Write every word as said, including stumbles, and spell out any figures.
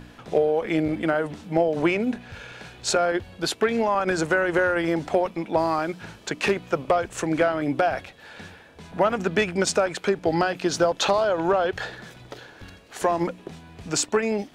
or in, you know, more wind. So the spring line is a very, very important line to keep the boat from going back. One of the big mistakes people make is they'll tie a rope from the spring